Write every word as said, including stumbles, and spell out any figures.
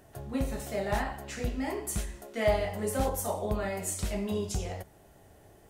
With a filler treatment, the results are almost immediate.